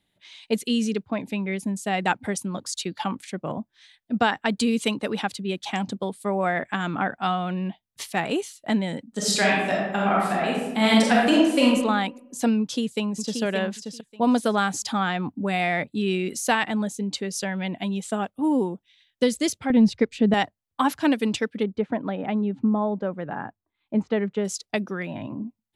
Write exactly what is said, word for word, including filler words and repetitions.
It's easy to point fingers and say that person looks too comfortable. But I do think that we have to be accountable for um, our own faith and the, the strength of our faith. And I think things like some key things to key sort things of, to sort of when was the last time where you sat and listened to a sermon and you thought, ooh, there's this part in scripture that I've kind of interpreted differently, and you've mulled over that instead of just agreeing.